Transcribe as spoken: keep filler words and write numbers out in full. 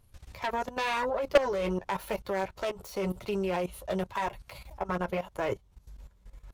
Cafodd naw oedolyn a phedwar plentyn driniaeth yn y parc am anafiadau.